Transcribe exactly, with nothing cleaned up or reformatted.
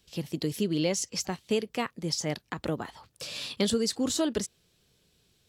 Ejército y civiles está cerca de ser aprobado. En su discurso, el presidente